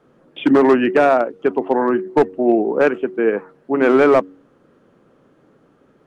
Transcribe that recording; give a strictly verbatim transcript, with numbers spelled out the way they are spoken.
σημειολογικά και το φορολογικό που έρχεται, που είναι λέλα